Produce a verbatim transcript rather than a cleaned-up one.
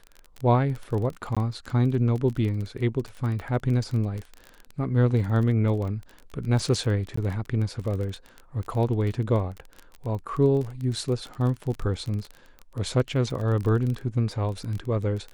Why, for what cause, kind and noble beings, able to find happiness in life, not merely harming no one, but necessary to the happiness of others, are called away to God, while cruel, useless, harmful persons, or such as are a burden to themselves and to others,